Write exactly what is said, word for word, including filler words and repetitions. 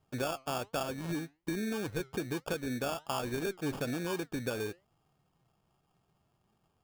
ಆ ತಾಯಿ ಇನ್ನೂ ಹೆಚ್ಚು ದುಃಖದಿಂದ ಆ ರಿಲೇಟಿವ್ಸ್ ಅನ್ನು ನೋಡುತ್ತಿದ್ದಳು.